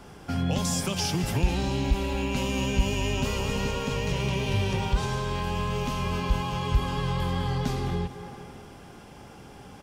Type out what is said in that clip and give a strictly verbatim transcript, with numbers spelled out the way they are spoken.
Ostašu tvoj,